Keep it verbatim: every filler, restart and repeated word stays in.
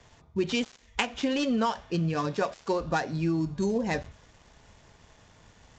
which is actually not in your job scope, but you do have